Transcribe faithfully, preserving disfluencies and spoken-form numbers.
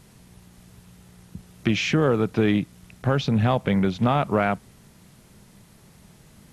be sure that the person helping does not wrap